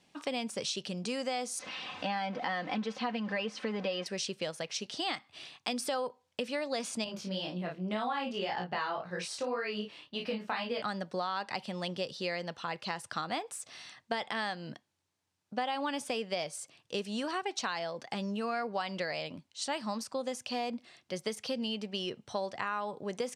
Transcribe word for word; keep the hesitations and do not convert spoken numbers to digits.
confidence that she can do this, and um, and just having grace for the days where she feels like she can't. And so if you're listening to me and you have no idea about her story, you can find it on the blog. I can link it here in the podcast comments. But um, but I want to say this. If you have a child and you're wondering, should I homeschool this kid? Does this kid need to be pulled out? Would this